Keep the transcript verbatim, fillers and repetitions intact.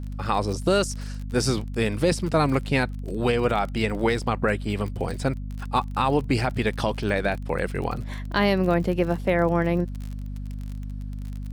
houses this. This is the investment that I'm looking at. Where would I be and where's my break-even point? And I, I would be happy to calculate that for everyone. I am going to give a fair warning.